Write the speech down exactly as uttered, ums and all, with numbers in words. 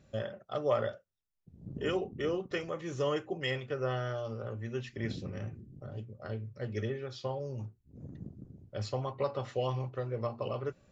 É, agora, eu, eu tenho uma visão ecumênica da, da vida de Cristo, né? A, a, a igreja é só, um, é só uma plataforma para levar a palavra